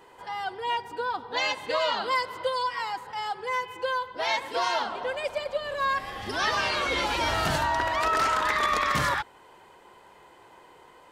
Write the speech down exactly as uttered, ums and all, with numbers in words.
Let's go, let's go, let's go S M, let's go, let's go. Indonesia juara. Juara Indonesia.